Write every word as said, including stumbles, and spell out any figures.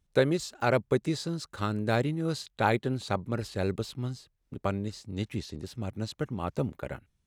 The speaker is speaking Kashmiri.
تٔمِس اربپتی سٕنٛز خانٛدارِنۍ ٲس ٹایٹن سبمرسیبلس منٛز پنٛنِس نیٚچِوِ سٕنٛدِس مرنَس پٮ۪ٹھ ماتم کران۔